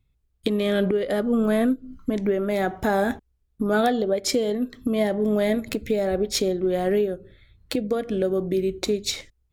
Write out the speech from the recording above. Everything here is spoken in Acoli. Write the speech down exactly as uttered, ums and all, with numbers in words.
I nino dwe abungwen me dwe me apar mwaka alip acel mia abungwen ki pyera abicel dwe aryo ki bot lobo bidi tic.